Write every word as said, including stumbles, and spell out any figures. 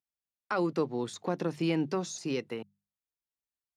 Autobús cuatrocientos siete.